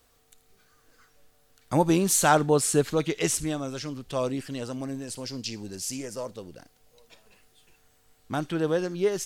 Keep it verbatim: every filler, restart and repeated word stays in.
اما به این سرباز صفرا که اسمی هم ازشون تو تاریخ نیست، اصلا ما نمیدونیم اسمشون چی بوده، سی هزار تا بودن. من تو روایتم یه